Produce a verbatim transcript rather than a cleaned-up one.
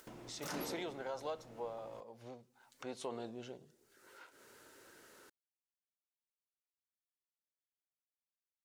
Серьезный разлад в, в оппозиционное движение.